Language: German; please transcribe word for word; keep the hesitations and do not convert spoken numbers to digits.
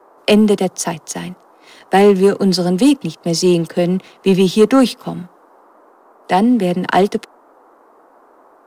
Ende der Zeit sein, weil wir unseren Weg nicht mehr sehen können, wie wir hier durchkommen. Dann werden alte